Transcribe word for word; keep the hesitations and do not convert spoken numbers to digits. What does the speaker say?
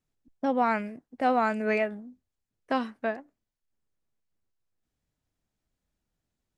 طبعا طبعا بجد. تحفة.